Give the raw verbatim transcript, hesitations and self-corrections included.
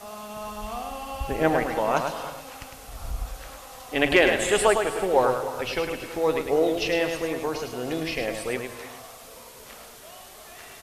the emery cloth. And again, it's just like before. I showed you before the old sham sleeve versus the new sham sleeve.